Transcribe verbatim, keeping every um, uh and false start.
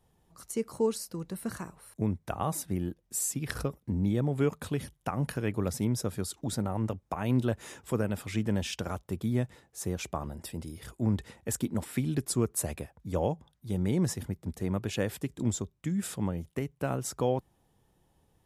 Aktienkurs durch den Verkauf. Und das will sicher niemand wirklich. Danke, Regula Simsa, fürs Auseinanderbeindeln von diesen verschiedenen Strategien. Sehr spannend, finde ich. Und es gibt noch viel dazu zu sagen. Ja, je mehr man sich mit dem Thema beschäftigt, umso tiefer man in Details geht,